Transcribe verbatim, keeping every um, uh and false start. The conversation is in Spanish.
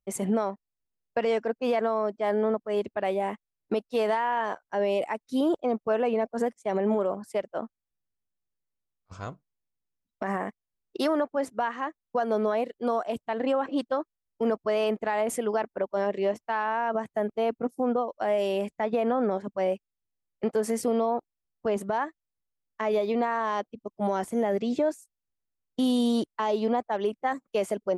veces no. Pero yo creo que ya no, ya no, no puede ir para allá. Me queda, a ver, aquí en el pueblo hay una cosa que se llama el muro, ¿cierto? Ajá. Ajá. Y uno pues baja, cuando no hay, no está el río bajito, uno puede entrar a ese lugar, pero cuando el río está bastante profundo, eh, está lleno, no se puede. Entonces uno pues va, ahí hay una, tipo como hacen ladrillos, y hay una tablita que es el puente.